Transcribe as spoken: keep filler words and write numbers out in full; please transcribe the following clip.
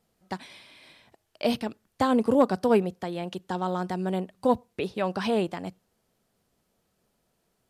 Että ehkä tämä on niinku ruokatoimittajienkin tavallaan tämmöinen koppi, jonka heitän, että